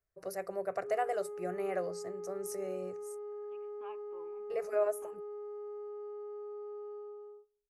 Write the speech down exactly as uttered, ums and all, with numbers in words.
O sea, como que aparte era de los pioneros, entonces Exacto, un le fue bastante.